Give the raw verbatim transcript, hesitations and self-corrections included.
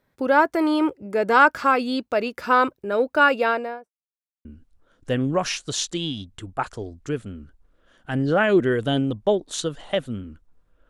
पुरातनीं गदाखायी परिखां नौकायान then rushed the steed to battle driven, and louder than the bolts of heaven